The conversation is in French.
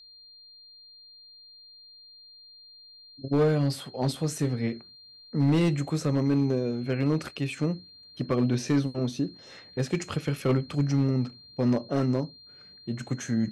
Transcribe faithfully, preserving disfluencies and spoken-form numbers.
Ouais, en, so- en soi, c'est vrai. Mais du coup, ça m'amène euh, vers une autre question qui parle de saison aussi. Est-ce que tu préfères faire le tour du monde pendant un an et du coup, tu,